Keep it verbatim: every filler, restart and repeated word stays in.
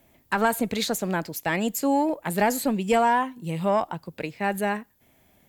A vlastne prišla som na tú stanicu a zrazu som videla jeho, ako prichádza